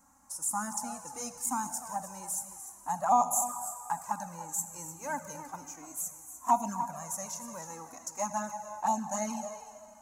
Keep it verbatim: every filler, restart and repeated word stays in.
society, the big science academies and arts academies in European countries have an organisation where they all get together and they